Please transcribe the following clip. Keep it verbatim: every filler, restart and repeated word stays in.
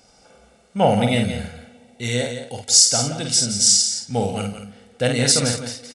Morgenen er oppstandelsens morgen. Den er som et